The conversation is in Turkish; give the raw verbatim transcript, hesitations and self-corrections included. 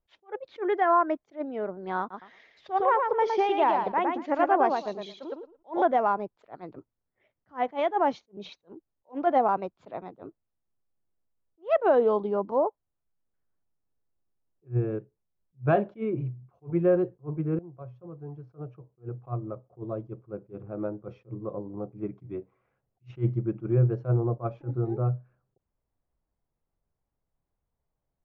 Sporu bir türlü devam ettiremiyorum ya. Sonra, Sonra aklıma şey geldi. Ben, ben gitara da başlamıştım. Onu da devam ettiremedim. Kaykaya da başlamıştım. Onu da devam ettiremedim. Niye böyle oluyor bu? Ee, belki hobiler, hobilerin başlamadan önce sana çok böyle parlak, kolay yapılabilir, hemen başarılı alınabilir gibi bir şey gibi duruyor ve sen ona Hı hı. başladığında